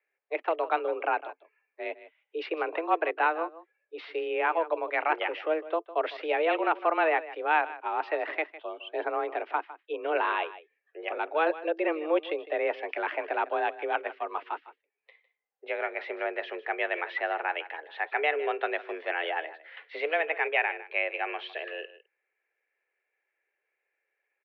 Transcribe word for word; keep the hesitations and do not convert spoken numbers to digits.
he estado tocando un rato. Eh, y si mantengo apretado y si hago como que arrastro y suelto, por si había alguna forma de activar a base de gestos esa nueva interfaz, y no la hay. Con la cual no tienen mucho interés en que la gente la pueda activar de forma fácil. Yo creo que simplemente es un cambio demasiado radical. O sea, cambiar un montón de funcionalidades. Si simplemente cambiaran que, digamos, el...